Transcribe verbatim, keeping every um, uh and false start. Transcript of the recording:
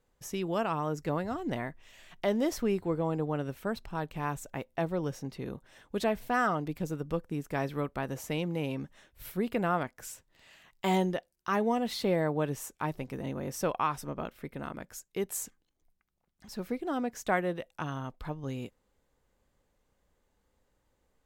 see what all is going on there. And this week we're going to one of the first podcasts I ever listened to, which I found because of the book these guys wrote by the same name, Freakonomics. And I want to share what is, I think anyway, is so awesome about Freakonomics. It's, so Freakonomics started uh, probably